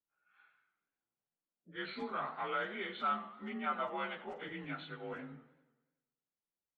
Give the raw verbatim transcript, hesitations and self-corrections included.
Gezurra ala egia esan, mina dagoeneko egina zegoen.